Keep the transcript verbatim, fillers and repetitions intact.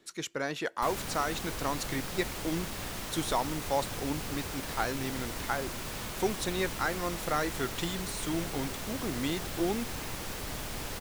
Gespräche aufzeichnet, transkribiert und zusammenfasst und mit den Teilnehmenden teilt. Funktioniert einwandfrei für Teams, Zoom und Google Meet und